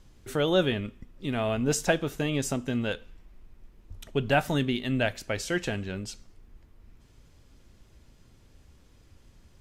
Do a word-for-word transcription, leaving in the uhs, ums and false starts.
for a living, you know, and this type of thing is something that would definitely be indexed by search engines.